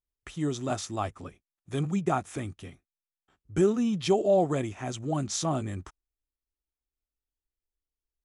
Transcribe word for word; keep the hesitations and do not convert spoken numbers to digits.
appears less likely. Then we got thinking. Billy Joe already has one son and